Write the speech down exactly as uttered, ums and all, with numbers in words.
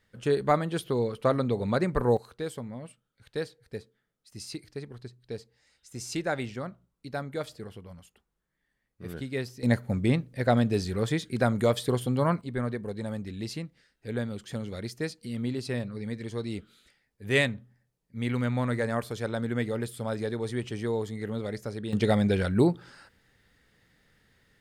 Και πάμε και στο, στο άλλο το κομμάτι. Προχτές όμως, χτες, χτες, στις, χτες ή προχτές, χτες, στη Σίτα Vision ήταν πιο αυστηρός ο τόνος του. Mm. Ευκήκε στην εκπομπή, έκαμε τις δηλώσεις, ήταν πιο αυστηρός στον τόνο, είπε ότι προτείναμε τη λύση, θέλουμε με τους ξένους βαρίστες. Μίλησε ο Δημήτρης ότι δεν μιλούμε μόνο για την αόρθωση, αλλά μιλούμε για όλες τις ομάδες, γιατί όπως είπε και ο συγκεκριμένος βαρίστας, πήγαινε και έκαμε τα γιαλού.